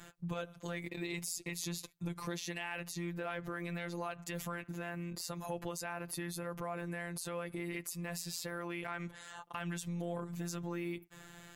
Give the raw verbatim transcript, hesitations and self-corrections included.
but like it's it's just the Christian attitude that I bring in there is a lot different than some hopeless attitudes that are brought in there, and so like it's necessarily I'm I'm just more visibly